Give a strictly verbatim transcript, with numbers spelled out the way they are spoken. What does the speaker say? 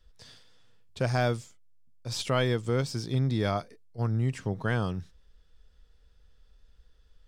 to have Australia versus India on neutral ground.